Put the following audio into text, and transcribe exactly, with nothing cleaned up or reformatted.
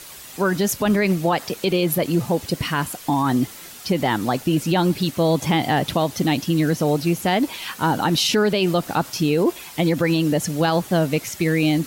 we're just wondering what it is that you hope to pass on to them, like these young people, ten, uh, twelve to nineteen years old, you said. Uh, I'm sure they look up to you, and you're bringing this wealth of experience